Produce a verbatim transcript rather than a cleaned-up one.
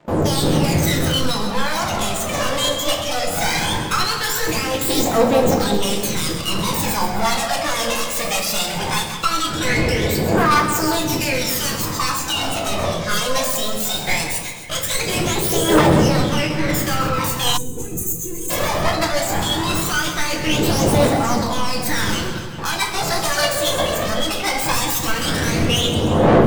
Open to unmankind, and this is a one-of-a-kind exhibition with iconic characters, props, legendary ships, costumes, and behind-the-scenes secrets. It's gonna be the scene of your hardcore Star Wars fan. One of the most famous sci-fi franchises of all time. Unofficial Galaxies is coming to Princess starting on May